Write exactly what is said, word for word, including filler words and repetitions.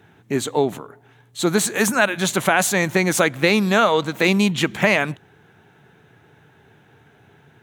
is over. So this isn't that just a fascinating thing? It's like they know that they need Japan